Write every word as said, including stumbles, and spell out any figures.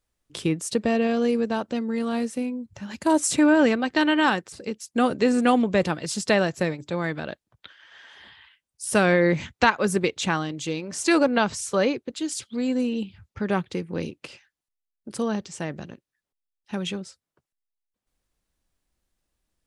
kids to bed early without them realizing. They're like, oh, it's too early. I'm like, no, no, no. It's it's not. This is normal bedtime. It's just daylight savings. Don't worry about it. So that was a bit challenging. Still got enough sleep, but just really productive week. That's all I had to say about it. How was yours?